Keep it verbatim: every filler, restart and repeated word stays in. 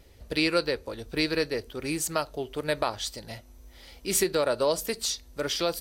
prirode, poljoprivrede, turizma, kulturne baštine. Isidora Dostić, vršilac